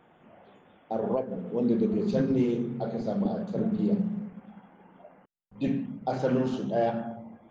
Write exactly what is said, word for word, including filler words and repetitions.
arrab wanda daga can ne aka samu a tarbiyya duk asalinsu ɗaya